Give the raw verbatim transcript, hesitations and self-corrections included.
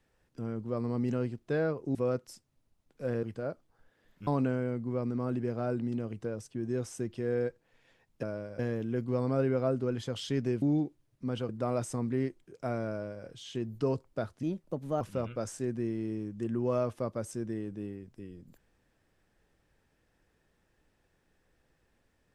un gouvernement minoritaire ou vote euh, minoritaire. Mm. On a un gouvernement libéral minoritaire. Ce qui veut dire, c'est que euh, le gouvernement libéral doit aller chercher des voix majoritaires dans l'Assemblée euh, chez d'autres partis pour pouvoir faire mm. passer des, des lois, faire passer des... des, des